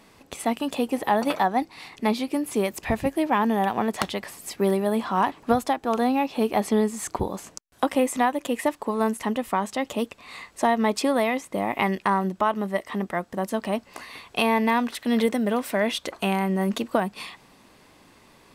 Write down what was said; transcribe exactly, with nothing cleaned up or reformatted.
Second cake is out of the oven, and as you can see, it's perfectly round and I don't want to touch it because it's really, really hot. We'll start building our cake as soon as this cools. Okay, so now the cakes have cooled and it's time to frost our cake. So I have my two layers there, and um, the bottom of it kind of broke, but that's okay. And now I'm just going to do the middle first and then keep going.